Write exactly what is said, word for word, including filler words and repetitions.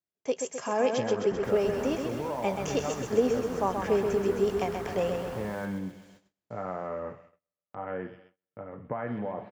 Takes courage yeah. to be creative, and kids live for creativity and play. And uh, I, uh, Biden was